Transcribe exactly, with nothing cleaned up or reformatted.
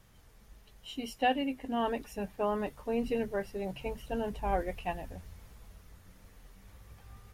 She studied economics and film at Queen's University in Kingston, Ontario, Canada.